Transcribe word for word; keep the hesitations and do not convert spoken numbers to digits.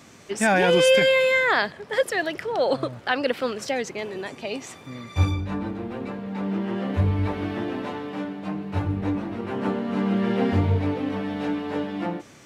Yeah, yeah, those two. Yeah, that's really cool. Oh. I'm going to film the stairs again in that case. Mm.